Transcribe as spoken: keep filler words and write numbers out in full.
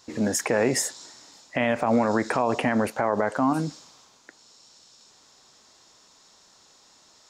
in this case. And if I want to recall the camera's power back on,